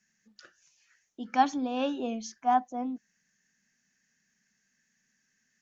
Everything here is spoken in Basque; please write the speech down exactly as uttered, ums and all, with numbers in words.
Ikasleei eskatzen diete.